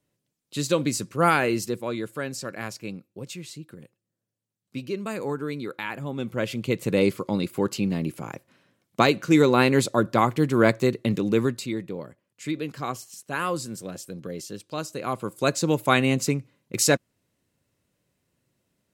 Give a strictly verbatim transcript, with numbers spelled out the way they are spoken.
Just don't be surprised if all your friends start asking, what's your secret? Begin by ordering your at-home impression kit today for only fourteen ninety-five dollars. Bite Clear aligners are doctor-directed and delivered to your door. Treatment costs thousands less than braces, plus they offer flexible financing, except